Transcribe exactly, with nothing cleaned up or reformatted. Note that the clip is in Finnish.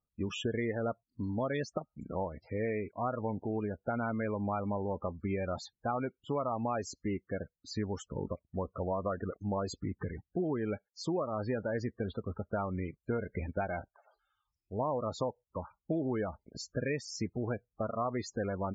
Jussi Riihelä, morjesta. Noi, hei, arvon kuulijat, tänään meillä on maailmanluokan vieras. Tää on nyt suoraan MySpeaker-sivustolta, moikka vaan kaikille MySpeakerin puhujille. Suoraan sieltä esittelystä, koska tää on niin törkeen täräyttävä. Laura Sokka, puhuja, stressipuhetta ravistelevan